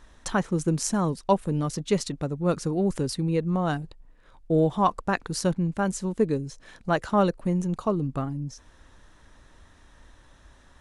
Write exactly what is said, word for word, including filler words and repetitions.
Titles themselves often are suggested by the works of authors whom he admired, or hark back to certain fanciful figures, like harlequins and columbines.